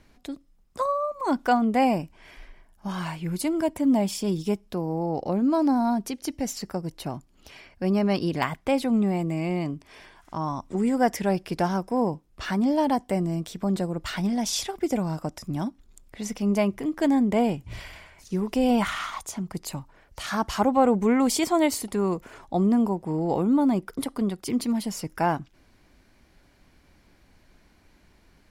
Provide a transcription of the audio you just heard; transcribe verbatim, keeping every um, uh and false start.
또 너무 아까운데 와, 요즘 같은 날씨에 이게 또 얼마나 찝찝했을까, 그쵸? 왜냐면 이 라떼 종류에는 어, 우유가 들어있기도 하고 바닐라 라떼는 기본적으로 바닐라 시럽이 들어가거든요. 그래서 굉장히 끈끈한데 요게 아, 참 그쵸? 다 바로바로 물로 씻어낼 수도 없는 거고 얼마나 이 끈적끈적 찜찜하셨을까?